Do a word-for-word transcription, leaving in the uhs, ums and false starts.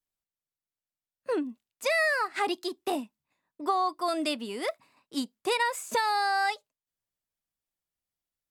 うん、じゃあ張り切って合コンデビューいってらっしゃい。